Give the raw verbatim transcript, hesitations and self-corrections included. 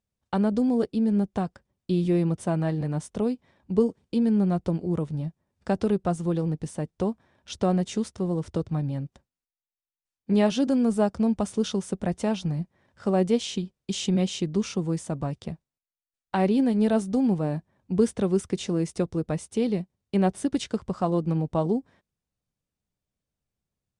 Она думала именно так, и ее эмоциональный настрой был именно на том уровне, который позволил написать то, что она чувствовала в тот момент. Неожиданно за окном послышался протяжный, холодящий и щемящий душу вой собаки. Арина, не раздумывая, быстро выскочила из теплой постели и на цыпочках по холодному полу